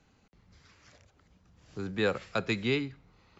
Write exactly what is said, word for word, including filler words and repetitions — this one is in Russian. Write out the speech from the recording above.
сбер а ты гей